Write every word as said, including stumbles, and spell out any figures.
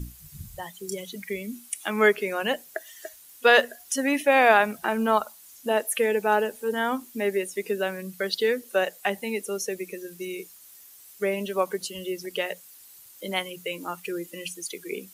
that is yet a dream. I'm working on it. But to be fair, I'm I'm not that scared about it for now. Maybe it's because I'm in first year, but I think it's also because of the range of opportunities we get in anything after we finish this degree.